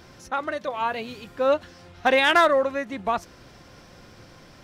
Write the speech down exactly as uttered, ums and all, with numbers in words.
सामने तो आ रही एक हरियाणा रोडवेज की बस